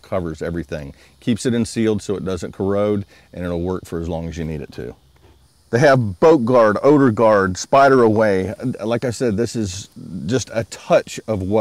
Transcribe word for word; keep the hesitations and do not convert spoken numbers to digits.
covers everything. Keeps it in sealed so it doesn't corrode, and it'll work for as long as you need it to. They have boat guard, odor guard, spider away. Like I said, this is just a touch of what